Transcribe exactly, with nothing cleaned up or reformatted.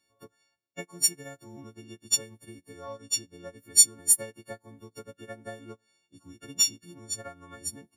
È considerato uno degli epicentri teorici della riflessione estetica condotta da Pirandello, i cui principi non saranno mai smentiti.